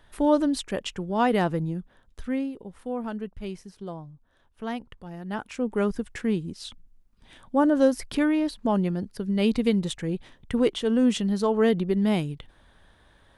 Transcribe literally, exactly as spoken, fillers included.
Four of them stretched a wide avenue, three or four hundred paces long, flanked by a natural growth of trees. One of those curious monuments of native industry to which allusion has already been made.